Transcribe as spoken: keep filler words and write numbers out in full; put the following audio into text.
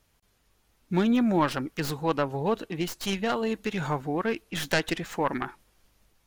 Мы не можем из года в год вести вялые переговоры и ждать реформы.